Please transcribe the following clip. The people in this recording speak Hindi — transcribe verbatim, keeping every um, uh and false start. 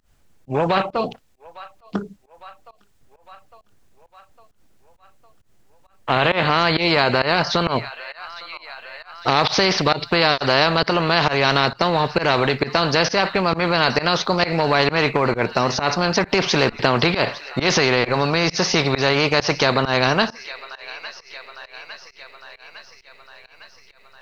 वो बात तो वो बात तो वो बात तो वो बात तो वो बात तो वो बात तो वो बात। अरे हाँ, ये याद आया, सुनो। आपसे इस बात पे याद आया, मतलब मैं हरियाणा आता हूँ, वहां पे राबड़ी पीता हूँ जैसे आपकी मम्मी बनाते हैं ना, उसको मैं एक मोबाइल में रिकॉर्ड करता हूँ और साथ में उनसे टिप्स लेता हूँ, ठीक है। ये सही रहेगा, मम्मी इससे सीख भी जाएगी कैसे क्या बनाएगा, है ना।